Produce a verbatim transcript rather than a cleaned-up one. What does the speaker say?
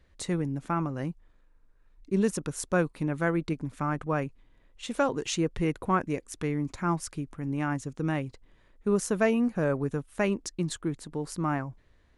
two in the family. Elizabeth spoke in a very dignified way. She felt that she appeared quite the experienced housekeeper in the eyes of the maid, who was surveying her with a faint, inscrutable smile.